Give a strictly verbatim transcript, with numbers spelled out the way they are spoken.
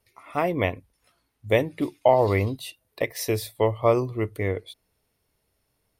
Hyman went to Orange, Texas for hull repairs.